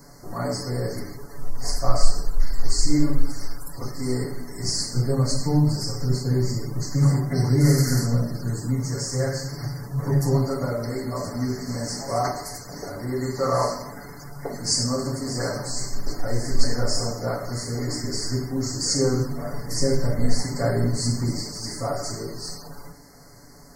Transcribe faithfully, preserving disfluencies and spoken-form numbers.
o mais breve espaço possível, porque esses programas todos, essa transferência, eles têm que ocorrer no ano de dois mil e dezessete por conta da Lei nove mil quinhentos e quatro, a Lei Eleitoral. E se nós não fizermos a efetivação da transferência desses recursos esse ano, certamente ficaremos impedidos de fazer isso.